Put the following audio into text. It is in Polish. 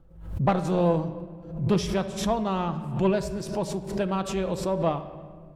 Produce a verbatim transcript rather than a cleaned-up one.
bardzo doświadczona w bolesny sposób w temacie osoba